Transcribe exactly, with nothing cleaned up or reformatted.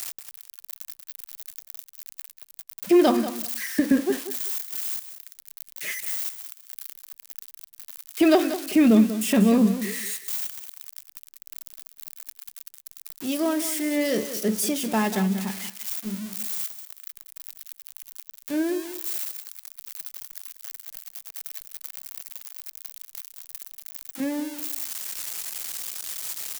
听不懂，听不懂，听不懂什么？一共是呃七十八张牌。嗯。嗯。嗯。